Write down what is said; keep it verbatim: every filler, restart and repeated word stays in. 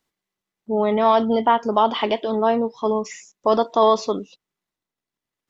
ونقعد نبعت لبعض حاجات اونلاين وخلاص. هو ده التواصل.